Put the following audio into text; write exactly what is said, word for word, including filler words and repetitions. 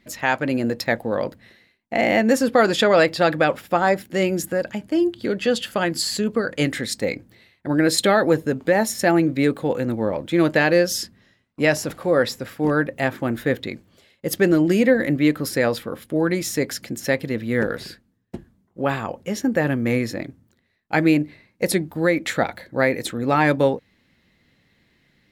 It's happening in the tech world. And this is part of the show where I like to talk about five things that I think you'll just find super interesting. And we're going to start with the best-selling vehicle in the world. Do you know what that is? Yes, of course, the Ford F one fifty. It's been the leader in vehicle sales for forty-six consecutive years. Wow, isn't that amazing? I mean, it's a great truck, right? It's reliable.